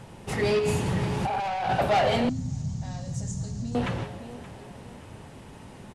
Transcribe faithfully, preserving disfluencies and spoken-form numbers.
creates uh, a button uh, that says click me.